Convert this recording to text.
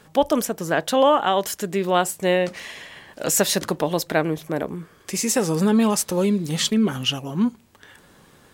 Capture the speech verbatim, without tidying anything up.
Potom sa to začalo a odvtedy vlastne sa všetko pohlo správnym smerom. Ty si sa zoznámila s tvojim dnešným manželom.